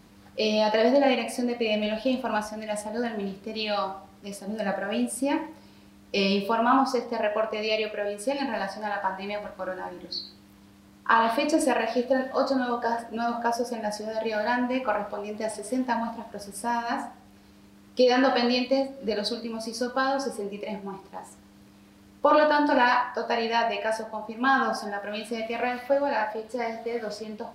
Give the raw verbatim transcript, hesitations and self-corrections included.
Eh, a través de la Dirección de Epidemiología e Información de la Salud del Ministerio de Salud de la provincia, eh, informamos este reporte diario provincial en relación a la pandemia por coronavirus. A la fecha se registran ocho nuevos, nuevos casos en la ciudad de Río Grande, correspondiente a sesenta muestras procesadas, quedando pendientes de los últimos hisopados sesenta y tres muestras. Por lo tanto, la totalidad de casos confirmados en la provincia de Tierra del Fuego a la fecha es de doscientos